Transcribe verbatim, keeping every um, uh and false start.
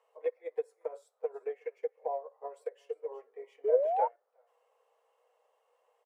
publicly discuss the relationship or our sexual orientation at the time.